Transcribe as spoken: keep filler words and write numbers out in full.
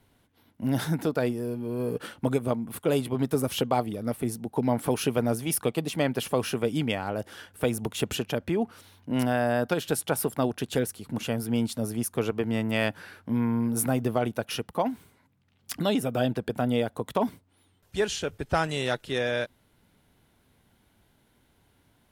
Tutaj y, mogę wam wkleić, bo mnie to zawsze bawi. Ja na Facebooku mam fałszywe nazwisko. Kiedyś miałem też fałszywe imię, ale Facebook się przyczepił. E, to jeszcze z czasów nauczycielskich musiałem zmienić nazwisko, żeby mnie nie mm, znajdywali tak szybko. No i zadałem te pytanie jako kto? Pierwsze pytanie, jakie